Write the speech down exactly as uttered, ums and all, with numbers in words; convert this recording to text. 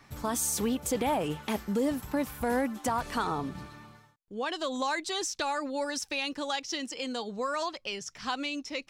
plus suite today at live preferred dot com. One of the largest Star Wars fan collections in the world is coming to